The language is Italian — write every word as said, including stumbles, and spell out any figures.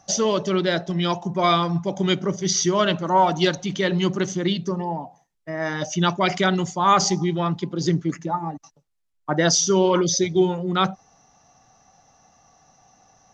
Adesso te l'ho detto, mi occupa un po' come professione, però dirti che è il mio preferito no. Eh, fino a qualche anno fa seguivo anche per esempio il calcio, adesso lo seguo un attimo